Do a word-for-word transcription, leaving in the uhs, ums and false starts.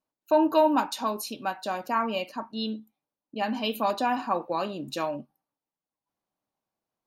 風高物燥切勿在郊野吸煙，引起火災後果嚴重